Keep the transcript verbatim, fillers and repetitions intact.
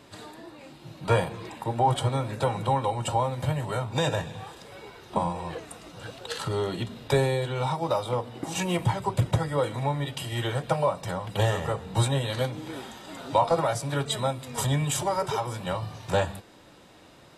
네, 그 뭐 저는 일단 운동을 너무 좋아하는 편이고요. 네네. 어, 그 입대를 하고 나서 꾸준히 팔굽혀펴기와 윗몸 일으키기를 했던 것 같아요. 네. 그러니까 무슨 얘기냐면 뭐 아까도 말씀드렸지만 군인 휴가가 다거든요. 네.